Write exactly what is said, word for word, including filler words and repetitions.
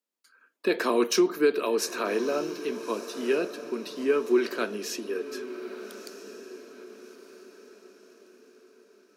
Der Kautschuk wird aus Thailand importiert und hier vulkanisiert.